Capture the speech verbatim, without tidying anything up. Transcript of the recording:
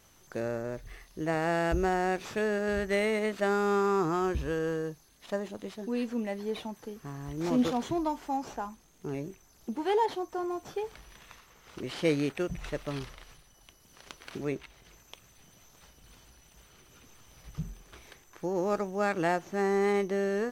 cœur la marche des anges. Je t'avais chanté ça? Oui, vous me l'aviez chanté. Ah, c'est une chanson d'enfant, ça. Oui. Vous pouvez la chanter en entier? Essayez toute, c'est pas... Oui. Pour voir la fin de